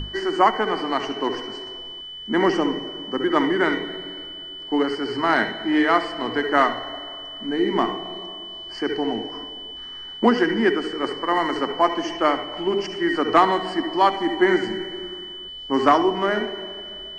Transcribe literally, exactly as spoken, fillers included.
се закана за нашето општество. Не можам да бидам мирен кога се знае и е јасно дека не има се помалку. Може ние да се расправаме за патишта, клучки, за даноци, плати и пензии, но залудно е